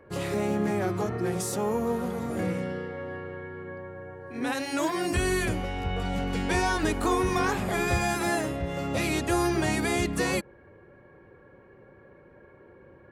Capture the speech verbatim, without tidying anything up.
Hey, vi har gått med i sorg. Men om du ber mig komma över, är du mig vet dig.